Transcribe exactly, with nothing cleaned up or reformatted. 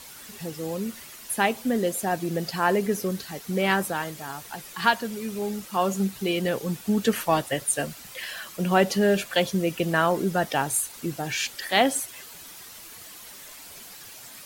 Person zeigt Melissa, wie mentale Gesundheit mehr sein darf als Atemübungen, Pausenpläne und gute Vorsätze. Und heute sprechen wir genau über das, über Stress.